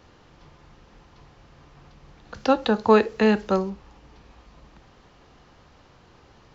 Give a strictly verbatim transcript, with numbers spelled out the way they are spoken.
кто такой эппл